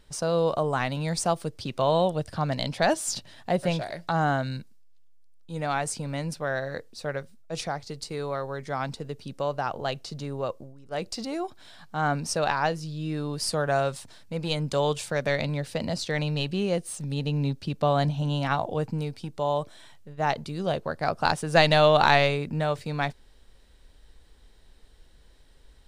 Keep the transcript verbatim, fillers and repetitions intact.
So aligning yourself with people with common interest. I For think, sure. um, you know, as humans, we're sort of attracted to or we're drawn to the people that like to do what we like to do. Um, so as you sort of maybe indulge further in your fitness journey, maybe it's meeting new people and hanging out with new people that do like workout classes. I know I know a few of my